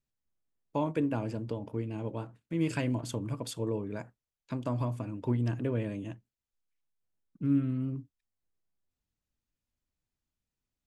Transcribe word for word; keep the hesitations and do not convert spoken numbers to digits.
เพราะมันเป็นดาวประจำตัวของคุยนะบอกว่าไม่มีใครเหมาะสมเท่ากับโซโลอยู่แล้วทำตามความฝันของคุยนะด้วยอะไรเงี้ยอืม